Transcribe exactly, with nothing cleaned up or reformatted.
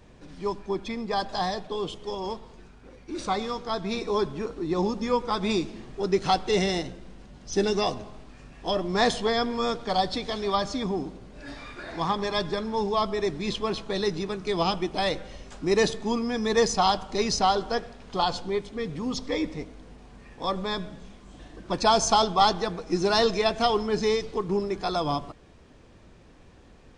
जो कोचिन जाता है तो उसको ईसाइयों का भी और यहूदियों का भी वो दिखाते हैं सिनेगॉग। और मैं स्वयं कराची का निवासी हूँ, वहाँ मेरा जन्म हुआ, मेरे बीस वर्ष पहले जीवन के वहाँ बिताए। मेरे स्कूल में मेरे साथ कई साल तक क्लासमेट्स में जूस कई थे, और मैं पचास साल बाद जब इजराइल गया था उनमें से एक को ढूंढ निकाला वहाँ पर।